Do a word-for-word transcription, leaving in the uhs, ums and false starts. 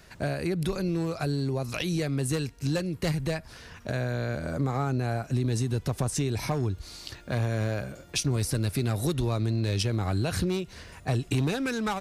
يبدو أنه الوضعية ما زالت لن تهدأ. معنا لمزيد التفاصيل حول شنو يستنى فينا غدوة من جامع اللخمي الإمام المع